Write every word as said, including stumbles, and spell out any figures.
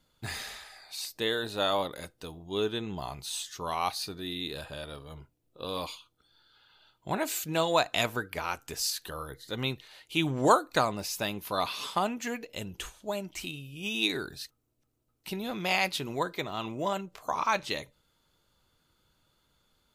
Stares out at the wooden monstrosity ahead of him. Ugh. I wonder if Noah ever got discouraged. I mean, he worked on this thing for one hundred twenty years. Can you imagine working on one project?